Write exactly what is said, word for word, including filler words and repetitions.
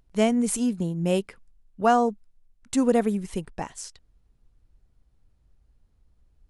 Then this evening make, well, do whatever you think best.